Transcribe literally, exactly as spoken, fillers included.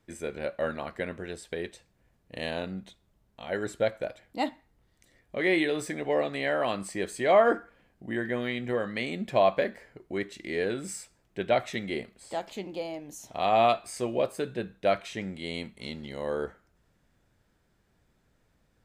that are not going to participate, and I respect that. Yeah. Okay, you're listening to Board on the Air on C F C R. We are going to our main topic, which is deduction games. Deduction games. Uh, so what's a deduction game in your